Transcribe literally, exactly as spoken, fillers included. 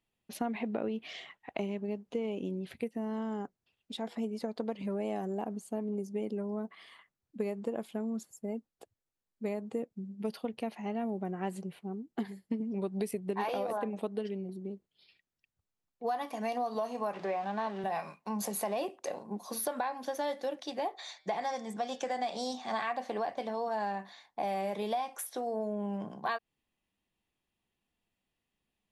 بس انا بحب قوي. آه بجد يعني فكره ان انا مش عارفه هي دي تعتبر هوايه ولا لا، بس انا بالنسبه لي اللي هو بجد الافلام والمسلسلات بجد بدخل كده في عالم وبنعزل، فاهم؟ بتبسط، ده ايوه، الاوقات المفضل بالنسبه لي. وانا كمان والله برضو يعني انا المسلسلات خصوصا بقى المسلسل التركي ده ده انا بالنسبه لي كده انا ايه انا قاعده في الوقت اللي هو آه ريلاكس وقاعده